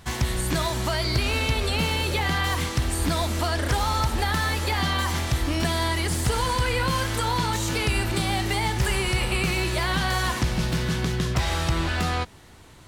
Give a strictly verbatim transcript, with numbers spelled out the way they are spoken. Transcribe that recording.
Снова линия, снова ровная, нарисую точки в небе ты и я.